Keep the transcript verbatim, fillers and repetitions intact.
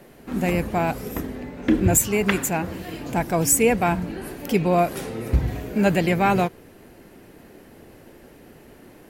Da je pa naslednica taka oseba, ki bo nadaljevala